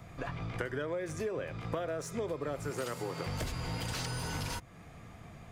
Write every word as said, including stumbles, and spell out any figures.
Да. Так давай сделаем. Пора снова браться за работу.